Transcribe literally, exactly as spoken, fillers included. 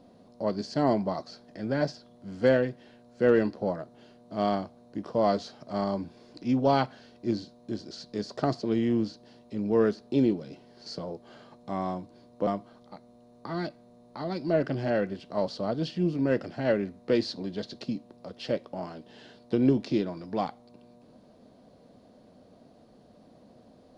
or the sound box, and that's very, very important uh, because um, E Y is, is is constantly used in words anyway. So, um, but I I like American Heritage also. I just use American Heritage basically just to keep a check on the new kid on the block.